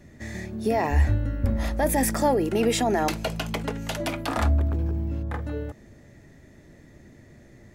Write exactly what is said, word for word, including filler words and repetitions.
Yeah. Let's ask Chloe. Maybe she'll know.